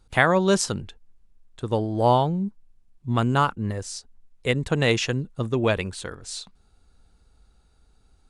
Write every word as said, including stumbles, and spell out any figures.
Carol listened to the long, monotonous intonation of the wedding service.